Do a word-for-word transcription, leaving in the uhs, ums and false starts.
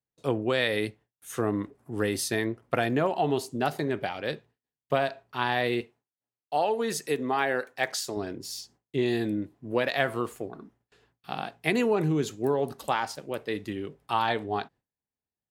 away from racing, but I know almost nothing about it. But I always admire excellence in whatever form. Uh, anyone who is world class at what they do, I want.